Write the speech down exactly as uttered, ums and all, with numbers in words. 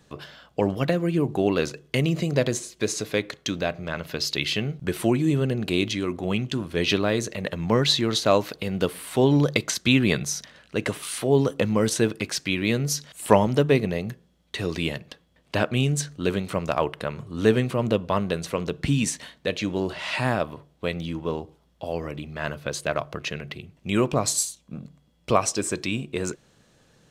or whatever your goal is, anything that is specific to that manifestation, before you even engage, you're going to visualize and immerse yourself in the full experience, like a full immersive experience from the beginning till the end. That means living from the outcome, living from the abundance, from the peace that you will have when you will already manifest that opportunity. Neuroplasticity is